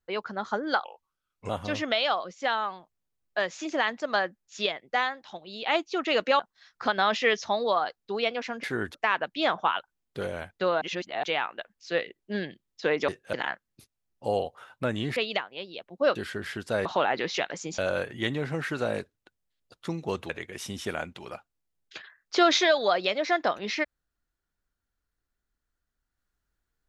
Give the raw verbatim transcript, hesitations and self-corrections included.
有可能很冷，就是没有像呃新西兰这么简单统一。哎，就这个标可能是从我读研究生是大的变化了。对对，是这样的，所以嗯，所以就很难。哦，那您这一两年也不会有，就是是在后来就选了新西兰。呃，研究生是在中国读，这个新西兰读的。就是我研究生等于是